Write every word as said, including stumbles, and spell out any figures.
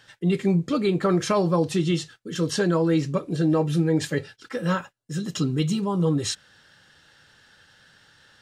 And you can plug in control voltages, which will turn all these buttons and knobs and things for you. Look at that. There's a little MIDI one on this.